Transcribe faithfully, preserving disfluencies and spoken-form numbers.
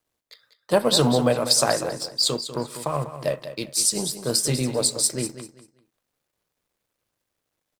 There was a moment of silence so profound that it seems the city was asleep.